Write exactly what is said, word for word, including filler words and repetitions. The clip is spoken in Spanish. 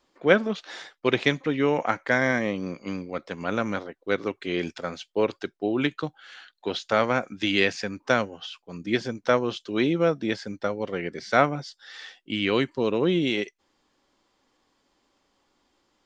Recuerdos, por ejemplo, yo acá en en Guatemala me recuerdo que el transporte público costaba diez centavos. Con diez centavos tú ibas, diez centavos regresabas, y hoy por hoy